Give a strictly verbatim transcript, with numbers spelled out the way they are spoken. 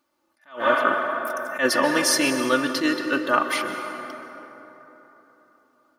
However, has only seen limited adoption.